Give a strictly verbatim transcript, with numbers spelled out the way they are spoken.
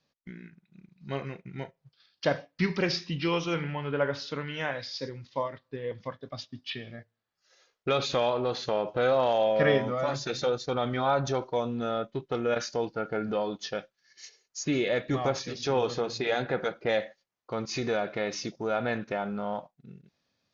Mm, mo- no- mo- cioè, più prestigioso nel mondo della gastronomia è essere un forte, un forte pasticcere. Lo so, lo so, però Credo, eh. forse so- sono a mio agio con eh, tutto il resto oltre che il dolce. Sì, è più No, sì, prestigioso, sì, assolutamente. anche perché considera che sicuramente hanno